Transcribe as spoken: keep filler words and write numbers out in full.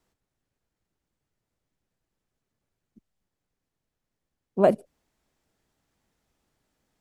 Vậy